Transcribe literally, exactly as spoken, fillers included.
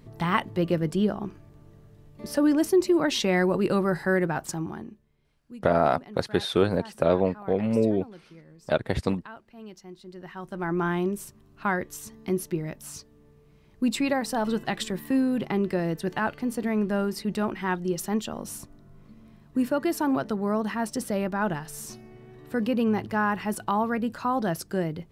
that big of a deal. So we listen to or share what we overheard about someone. Para as pessoas, né, que estavam como era questão without paying attention to the health of our minds, hearts, and spirits. We treat ourselves with extra food and goods without considering those who don't have the essentials. We focus on what the world has to say about us, forgetting that God has already called us good